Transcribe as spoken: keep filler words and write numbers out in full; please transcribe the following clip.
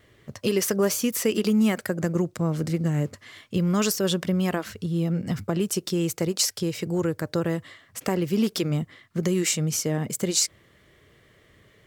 Или согласиться, или нет, когда группа выдвигает. И множество же примеров и в политике, и исторические фигуры, которые стали великими, выдающимися историческими